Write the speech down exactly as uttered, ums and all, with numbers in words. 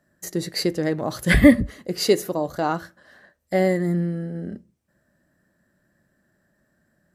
Dus ik zit er helemaal achter. Ik zit vooral graag. En